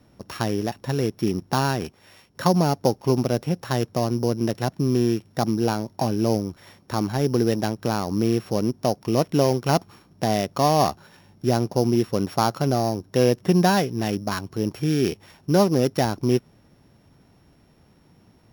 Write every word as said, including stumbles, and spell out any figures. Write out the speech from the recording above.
ไทยและทะเลจีนใต้เข้ามาปกคลุมประเทศไทยตอนบนนะครับมีกำลังอ่อนลงทำให้บริเวณดังกล่าวมีฝนตกลดลงครับแต่ก็ยังคงมีฝนฟ้าคะนองเกิดขึ้นได้ในบางพื้นที่นอกเหนือจากมี